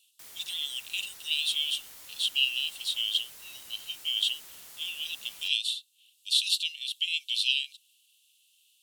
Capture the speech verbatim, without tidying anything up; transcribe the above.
whether you're an enterprise user, a small office user, or a home user, you're welcome this. The system is being designed